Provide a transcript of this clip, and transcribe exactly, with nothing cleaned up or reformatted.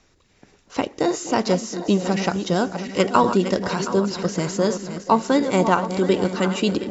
Factors such as infrastructure and outdated customs processes often add up to make a country